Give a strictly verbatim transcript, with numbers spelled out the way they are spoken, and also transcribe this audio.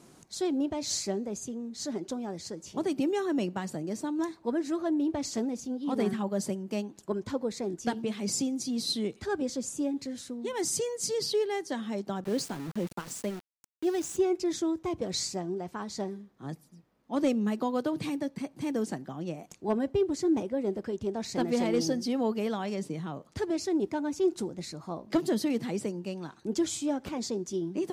所以明白神的心是很重要的事情。我哋點樣去明白神嘅心呢？我們如何明白神的心意呢？我哋透過聖經，我們透過聖經，特別係先知書，特別是先知書。因為先知書咧就係代表神去發聲，因為先知書代表神來發聲啊。我哋唔係個個都聽得聽聽到神講嘢，我們並不是每個人都可以聽到神的聲音。特別係你信主冇幾耐嘅時候，特別是你剛剛信主的時候，咁就需要睇聖經啦。你就需要看聖經。你